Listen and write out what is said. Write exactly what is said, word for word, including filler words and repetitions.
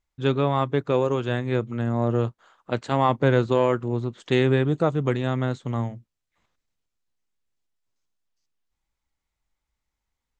जगह वहाँ पे कवर हो जाएंगे अपने। और अच्छा वहाँ पे रिजॉर्ट वो सब स्टे वे भी काफी बढ़िया मैं सुना हूँ।